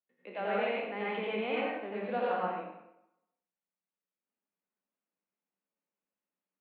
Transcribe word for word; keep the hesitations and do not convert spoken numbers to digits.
eta bere nahikerian zentzura jarri.